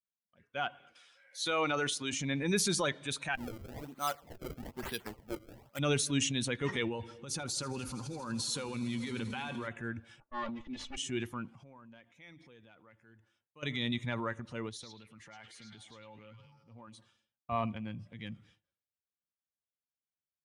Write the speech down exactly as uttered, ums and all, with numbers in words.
like that. So another solution, and, and this is like just cat, not another solution is like, okay, well, let's have several different horns. So when you give it a bad record, um, you can just switch to a different horn that can play that record. But again, you can have a record player with several different tracks and destroy all the, the horns. Um, and then again,